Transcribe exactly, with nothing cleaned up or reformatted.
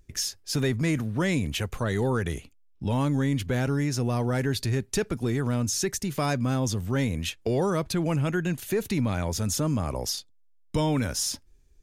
So they've made range a priority. Long-range batteries allow riders to hit typically around sixty-five miles of range or up to one hundred fifty miles on some models. Bonus: